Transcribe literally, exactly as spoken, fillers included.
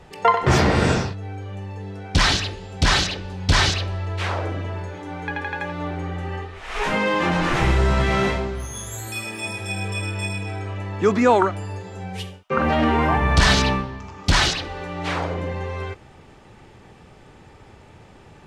You'll be all right.